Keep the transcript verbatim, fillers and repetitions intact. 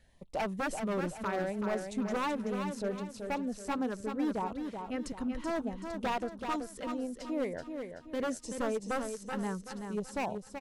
of this mode of firing was to drive the insurgents from the summit of the redoubt and to compel them to gather close in the interior, that is to say, thus announce the assault.